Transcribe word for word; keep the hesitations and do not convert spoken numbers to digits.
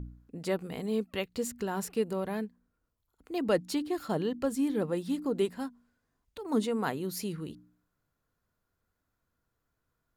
जब मैंने practice class के दौरान अपने बच्चे के खलल पज़ीर रवैये को देखा तो मुझे मायूसी हुई।